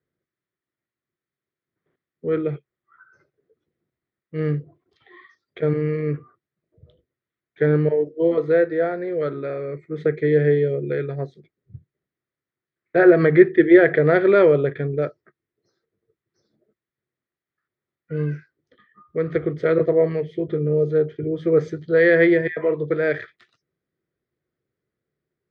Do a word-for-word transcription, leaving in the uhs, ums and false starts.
وإلا مم. كان كان الموضوع زاد يعني، ولا فلوسك هي هي، ولا ايه اللي حصل؟ لا، لما جيت تبيع كان اغلى ولا كان لا؟ مم. وانت كنت ساعتها طبعا مبسوط ان هو زاد فلوسه، بس تلاقيها هي هي برضه في الاخر.